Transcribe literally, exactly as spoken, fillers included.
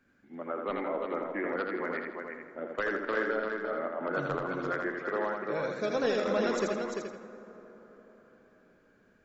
منظم او پلانسي عملیات باندې فایل کړی دا عملیات الحمدلله ډېر ښه روان دي. ښاغلی منل صاحب